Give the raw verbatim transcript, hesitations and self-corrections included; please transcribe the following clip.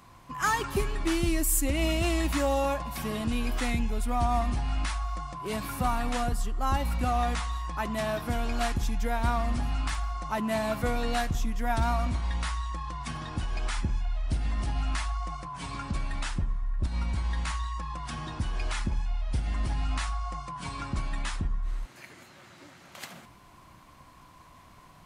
I can be a savior if anything goes wrong. If I was your lifeguard, I'd never let you drown. I'd never let you drown.